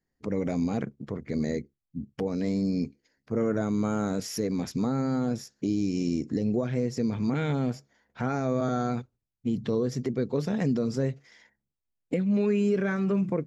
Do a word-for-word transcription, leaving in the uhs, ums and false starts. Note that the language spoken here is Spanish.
programar porque me ponen programas C++ y lenguajes C++, Java y todo ese tipo de cosas. Entonces es muy random